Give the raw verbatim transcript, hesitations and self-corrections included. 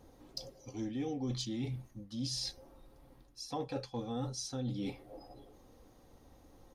Rue Léon Gautier, dix, cent quatre-vingts Saint-Lyé